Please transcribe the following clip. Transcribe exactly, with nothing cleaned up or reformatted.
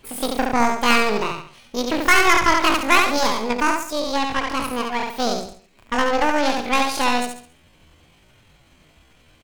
to see football down under. You can find our podcast right here in the Vault Studio Podcast Network feed, along with all the other great shows